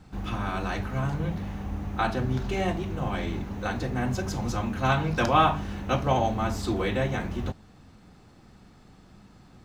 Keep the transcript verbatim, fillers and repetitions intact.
ผ่าหลายครั้งอาจจะมีแก้นิดหน่อยหลังจากนั้นสัก สองสาม ครั้งแต่ว่ารับรองออกมาสวยได้อย่างที่ต้อง